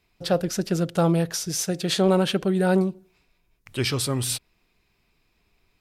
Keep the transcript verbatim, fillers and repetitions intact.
Začátek se tě zeptám, jak jsi se těšil na naše povídání? Těšil jsem se.